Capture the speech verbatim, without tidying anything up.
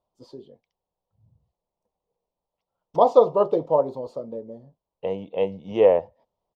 decision. My son's birthday party's on Sunday, man. And and yeah,